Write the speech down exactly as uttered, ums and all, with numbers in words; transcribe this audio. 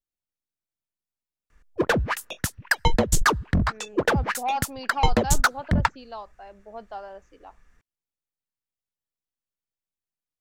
और बहुत मीठा होता है, बहुत रसीला होता है, बहुत ज्यादा रसीला।